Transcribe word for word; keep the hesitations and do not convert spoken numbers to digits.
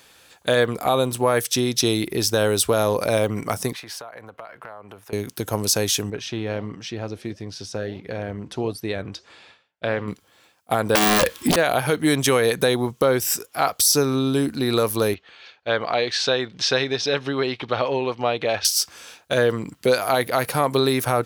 Um, Alan's wife Gigi is there as well. Um, I think she sat in the background of the, the conversation, but she um, she has a few things to say um, towards the end. Um, and uh, yeah, I hope you enjoy it. They were both absolutely lovely. Um, I say say this every week about all of my guests, um, but I, I can't believe how